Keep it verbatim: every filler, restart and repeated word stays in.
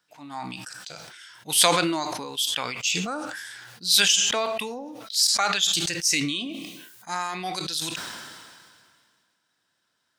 икономиката, особено ако е устойчива, защото спадащите цени а, могат да звучат